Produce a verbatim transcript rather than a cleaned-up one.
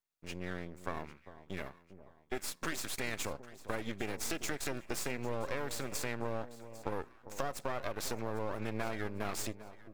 engineering from, you know, it's pretty substantial, right? You've been at Citrix in the same role, Ericsson in the same role, or ThoughtSpot at a similar role, and then now you're now seeing